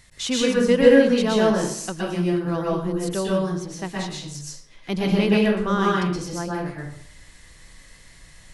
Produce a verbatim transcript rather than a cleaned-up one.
She was, she was bitterly jealous of the young girl who had stolen his affections, and had made up her mind to dislike her.